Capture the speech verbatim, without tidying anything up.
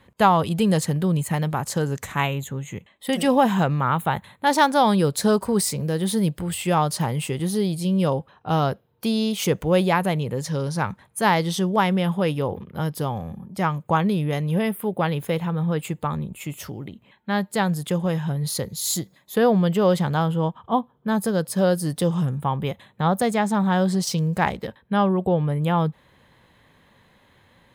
到一定的程度你才能把车子开出去，所以就会很麻烦。那像这种有车库型的，就是你不需要铲雪，就是已经有呃第一雪不会压在你的车上，再来就是外面会有那种这样管理员，你会付管理费，他们会去帮你去处理，那这样子就会很省事。所以我们就有想到说哦，那这个车子就很方便，然后再加上它又是新盖的，那如果我们要